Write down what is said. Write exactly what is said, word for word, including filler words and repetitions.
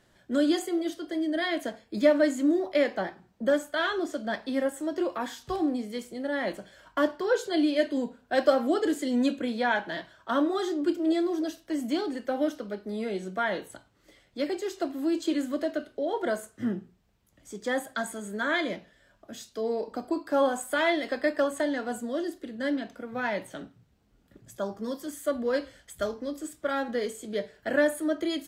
Но если мне что-то не нравится, я возьму это, достану со дна и рассмотрю, а что мне здесь не нравится? А точно ли эту, эта водоросль неприятная? А может быть, мне нужно что-то сделать для того, чтобы от нее избавиться? Я хочу, чтобы вы через вот этот образ сейчас осознали, что какой колоссальный, какая колоссальная возможность перед нами открывается. Столкнуться с собой, столкнуться с правдой о себе, рассмотреть